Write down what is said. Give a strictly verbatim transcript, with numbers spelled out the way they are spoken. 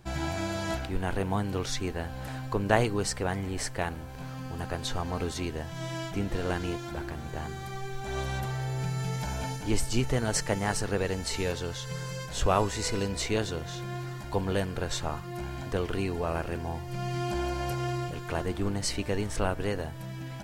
I una remor endolcida, com d'aigües que van lliscant, una cançó amorosida, dintre la nit va cantant. I es giten els canyars reverenciosos, suaus i silenciosos, com lent ressò del riu a la remor. El clar de lluna es fica dins la breda